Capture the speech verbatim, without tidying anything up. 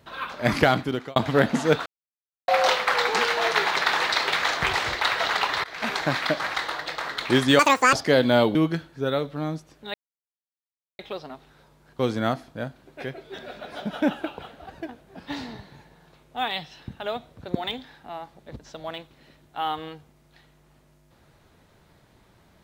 and come to the conference. Is the Oscar and uh, Wug, is that how it's pronounced? No, close enough. Close enough, yeah, okay. All right, hello, good morning, uh, if it's the morning. Um,